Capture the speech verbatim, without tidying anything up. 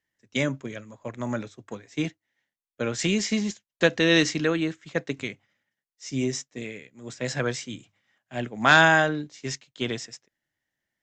este tiempo y a lo mejor no me lo supo decir. Pero sí, sí, sí, traté de decirle, oye, fíjate que si este, me gustaría saber si hay algo mal, si es que quieres este,